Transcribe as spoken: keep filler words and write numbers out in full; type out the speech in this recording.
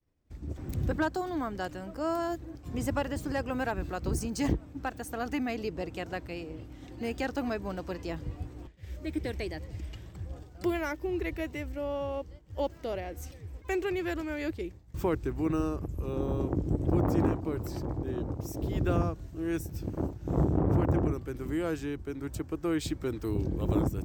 Pe platou nu m-am dat încă, mi se pare destul de aglomerat pe platou, sincer. Partea asta la altă e mai liber, chiar dacă e, nu e chiar tocmai bună pârtia. De câte ori te-ai dat? Până acum, cred că de vreo opt ore azi. Pentru nivelul meu e ok. Foarte bună, uh, puține părți de schida, în rest foarte bună pentru viraje, pentru începători și pentru avansați.